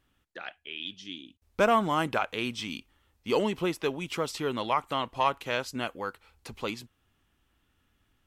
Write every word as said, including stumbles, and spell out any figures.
dot a g. bet online dot a g, the only place that we trust here in the Locked On Podcast Network to place